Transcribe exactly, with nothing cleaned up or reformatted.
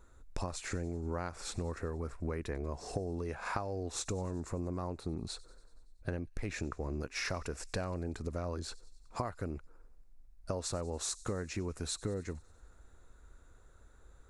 posturing wrath snorter with waiting, a holy howl storm from the mountains, an impatient one that shouteth down into the valleys, Hearken, else I will scourge you with the scourge of